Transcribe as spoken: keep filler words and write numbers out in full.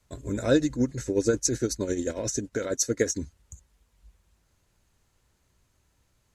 Und all die guten Vorsätze fürs neue Jahr sind bereits vergessen.